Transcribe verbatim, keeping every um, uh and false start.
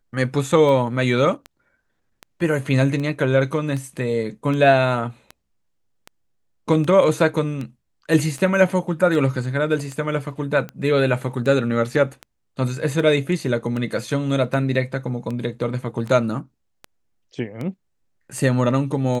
Me puso, me ayudó, pero al final tenía que hablar con este, con la, con todo, o sea, con el sistema de la facultad, digo, los que se encargan del sistema de la facultad, digo, de la facultad de la universidad. Entonces, eso era difícil, la comunicación no era tan directa como con director de facultad, ¿no? Sí. Se demoraron como